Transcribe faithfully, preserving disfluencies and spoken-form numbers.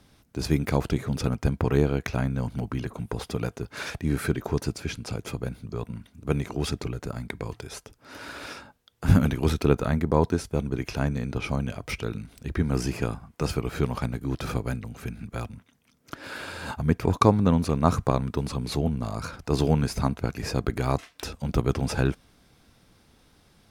Deswegen kaufte ich uns eine temporäre, kleine und mobile Komposttoilette, die wir für die kurze Zwischenzeit verwenden würden, wenn die große Toilette eingebaut ist. Wenn die große Toilette eingebaut ist, werden wir die kleine in der Scheune abstellen. Ich bin mir sicher, dass wir dafür noch eine gute Verwendung finden werden. Am Mittwoch kommen dann unsere Nachbarn mit unserem Sohn nach. Der Sohn ist handwerklich sehr begabt und er wird uns helfen.